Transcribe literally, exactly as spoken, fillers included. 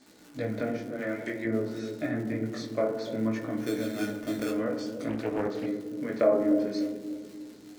The intention very ambiguous ending sparks much confusion and controversy with audiences.